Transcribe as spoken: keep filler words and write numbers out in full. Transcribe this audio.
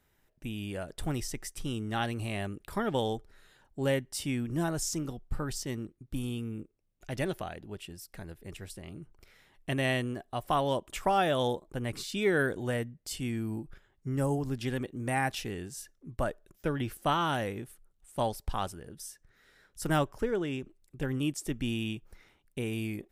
The uh, twenty sixteen Nottingham Carnival led to not a single person being identified, which is kind of interesting. And then a follow-up trial the next year led to no legitimate matches, but thirty-five false positives. So now clearly there needs to be a